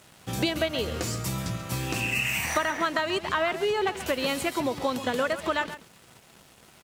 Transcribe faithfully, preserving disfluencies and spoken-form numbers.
Bienvenidos. Para Juan David, haber vivido la experiencia como Contralor Escolar